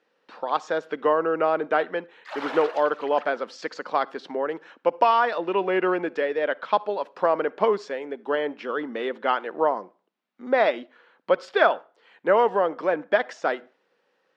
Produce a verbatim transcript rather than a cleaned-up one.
process the Garner non-indictment. There was no article up as of six o'clock this morning, but by a little later in the day, they had a couple of prominent posts saying the grand jury may have gotten it wrong. May, but still. Now over on Glenn Beck's site,